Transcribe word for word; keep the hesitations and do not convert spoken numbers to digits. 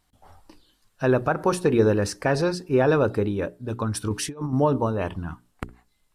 A la part posterior de les cases hi ha la vaqueria, de construcció molt moderna.